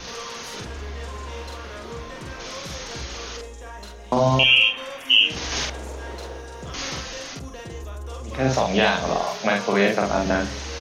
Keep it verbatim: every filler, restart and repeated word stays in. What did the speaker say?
อ๋อมีแค่สองอย่างเหรอไมโครเวฟกับอันนั้น